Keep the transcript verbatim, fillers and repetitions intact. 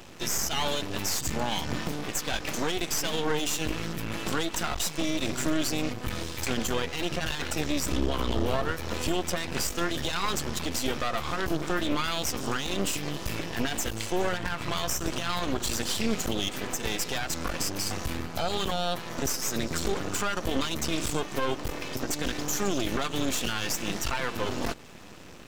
is solid and strong. It's got great acceleration, great top speed and cruising to enjoy any kind of activities that you want on the water. The fuel tank is thirty gallons, which gives you about one hundred thirty miles of range, and that's at four and a half miles to the gallon, which is a huge relief at today's gas prices. All in all, this is an incredible nineteen foot boat that's going to truly revolutionize the entire boat market.